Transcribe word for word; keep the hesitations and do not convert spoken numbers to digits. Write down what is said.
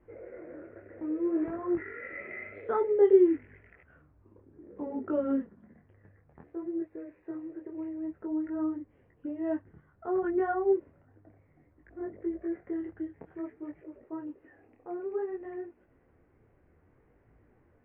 Oh no. Somebody. Oh god. Somebody, somebody, what is going on here? Oh no. Let's be this gotta be so, so, so funny. Oh, what an ass.